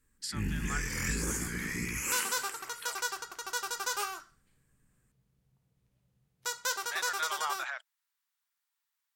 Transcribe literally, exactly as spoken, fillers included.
Something like this.